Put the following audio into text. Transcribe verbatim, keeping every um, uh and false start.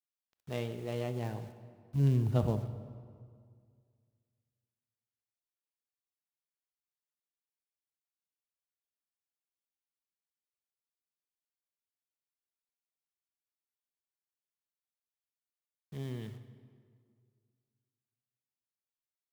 ในระยะยาวอืมครับผมอืม